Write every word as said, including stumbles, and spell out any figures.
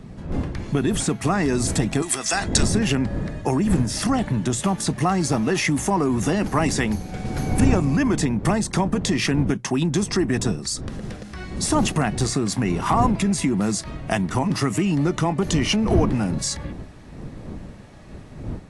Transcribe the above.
But if suppliers take over that decision, or even threaten to stop supplies unless you follow their pricing, they are limiting price competition between distributors. Such practices may harm consumers and contravene the competition ordinance.